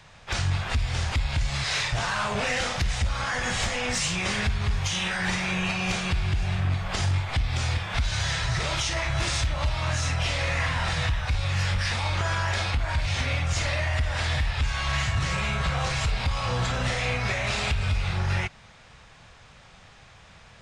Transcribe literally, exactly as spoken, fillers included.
I will find the things you dream. Go check the scores again. Call my perfect ten. They broke the mold, but they made